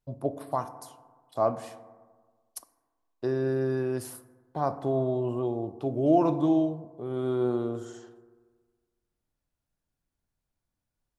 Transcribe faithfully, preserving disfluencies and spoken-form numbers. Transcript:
um pouco farto, sabes? Eh, pá, estou gordo, eh,